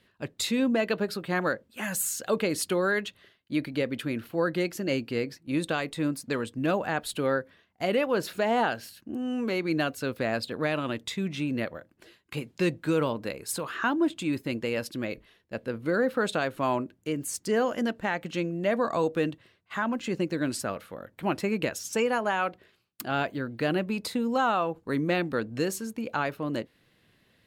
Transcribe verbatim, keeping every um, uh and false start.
A two megapixel camera. Yes. Okay, storage. You could get between four gigs and eight gigs. Used iTunes. There was no app store. And it was fast. Maybe not so fast. It ran on a two G network. Okay, the good old days. So how much do you think they estimate that the very first iPhone, in still in the packaging, never opened, how much do you think they're going to sell it for? Come on, take a guess. Say it out loud. Uh, you're going to be too low. Remember, this is the iPhone that